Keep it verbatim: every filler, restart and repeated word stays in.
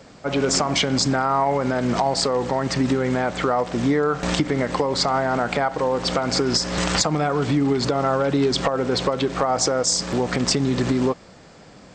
budget assumptions now, and then also going to be doing that throughout the year, keeping a close eye on our capital expenses. Some of that review was done already as part of this budget process. We'll continue to be looking